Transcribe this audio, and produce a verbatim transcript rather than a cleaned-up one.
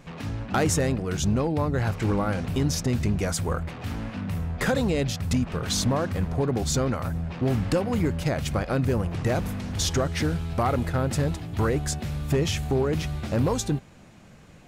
Ice anglers no longer have to rely on instinct and guesswork. Cutting-edge, deeper, smart, and portable sonar will double your catch by unveiling depth, structure, bottom content, breaks, fish, forage, and most importantly,